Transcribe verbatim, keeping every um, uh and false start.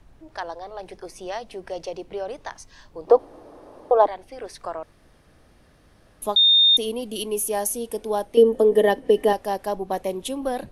kalangan lanjut usia juga jadi prioritas untuk penularan virus corona. Vaksinasi ini diinisiasi Ketua Tim Penggerak P K K Kabupaten Jember,